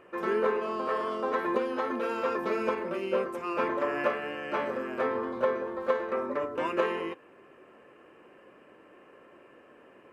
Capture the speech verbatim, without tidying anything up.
True love will never meet again on the bonny